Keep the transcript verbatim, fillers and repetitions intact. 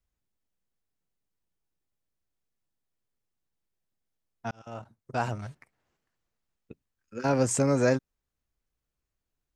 اه فاهمك. لا بس انا زعلت.